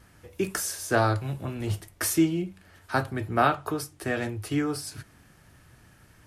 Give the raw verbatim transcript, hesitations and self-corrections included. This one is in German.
X sagen und nicht Xi hat mit Marcus Terentius